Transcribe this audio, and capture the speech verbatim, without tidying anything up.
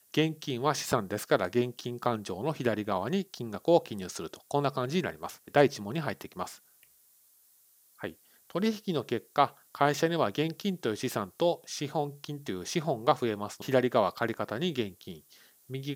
現金は資産ですから、現金勘定の左側に金額を記入すると。こんな感じになります。だいいち問に入ってきます。はい。取引の結果、会社には現金という資産と資本金という資本が増えます。左側借方に現金、右